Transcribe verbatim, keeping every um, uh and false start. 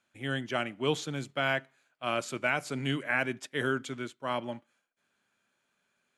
Hearing Johnny Wilson is back, uh, so that's a new added terror to this problem.